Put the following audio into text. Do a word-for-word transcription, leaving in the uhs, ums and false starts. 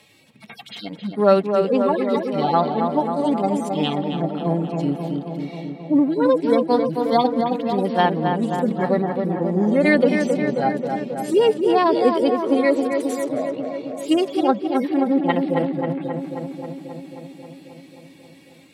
grow to a larger scale and hopefully then stand on their own two feet. In one example, development is about a week's development literally C A C L is its clear success story. C A C L definitely benefits from